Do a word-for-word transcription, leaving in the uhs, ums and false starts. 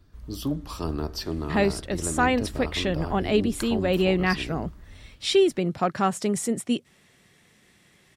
host of Science Friction on A B C Radio National. She's been podcasting since the